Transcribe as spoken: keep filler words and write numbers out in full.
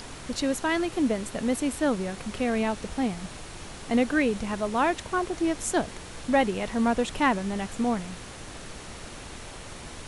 but she was finally convinced that Missy Sylvia could carry out the plan, and agreed to have a large quantity of soot ready at her mother's cabin the next morning.